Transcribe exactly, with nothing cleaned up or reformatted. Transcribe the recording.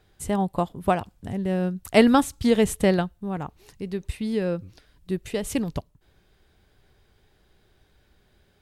C'est encore, voilà. Elle, euh, elle m'inspire, Estelle. Voilà. Et depuis, euh, depuis assez longtemps.